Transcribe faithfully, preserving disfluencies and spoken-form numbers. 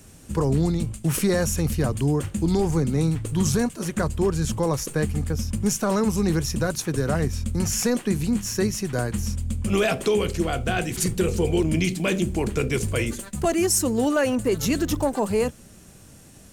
ProUni, o FIES Sem Fiador, o Novo Enem, duzentas e quatorze escolas técnicas, instalamos universidades federais em cento e vinte e seis cidades. Não é à toa que o Haddad se transformou no ministro mais importante desse país. Por isso, Lula é impedido de concorrer